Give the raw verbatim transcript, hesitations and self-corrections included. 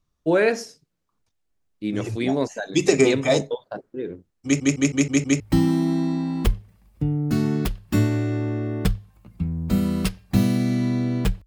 Pues, y nos fuimos al ¿Viste que, tiempo que hay, todos a salir. ¿Viste, viste, viste, viste, viste?